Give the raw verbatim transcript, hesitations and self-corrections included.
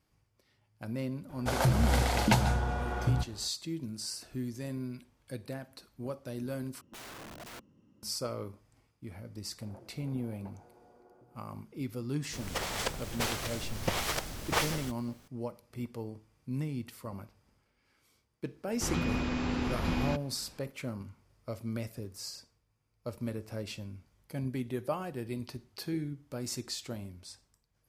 And then on the other hand, teaches students who then adapt what they learn. So you have this continuing um, evolution of meditation, depending on what people need from it. But basically, the whole spectrum of methods of meditation can be divided into two basic streams.